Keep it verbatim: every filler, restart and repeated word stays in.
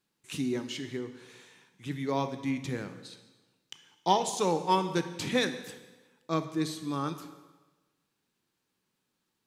key. I'm sure he'll give you all the details. Also, on the tenth of this month,